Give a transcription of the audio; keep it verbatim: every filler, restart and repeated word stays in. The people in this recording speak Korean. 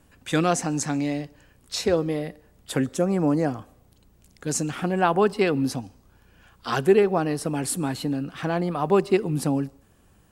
변화산상의 체험의 절정이 뭐냐? 그것은 하늘 아버지의 음성, 아들에 관해서 말씀하시는 하나님 아버지의 음성을